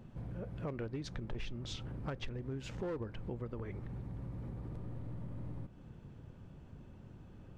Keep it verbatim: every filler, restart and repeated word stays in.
uh, under these conditions actually moves forward over the wing.